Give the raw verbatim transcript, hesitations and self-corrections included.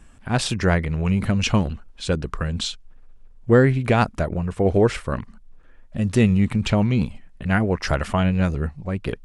"Ask the dragon when he comes home," said the prince, "where he got that wonderful horse from, and then you can tell me, and I will try to find another like it."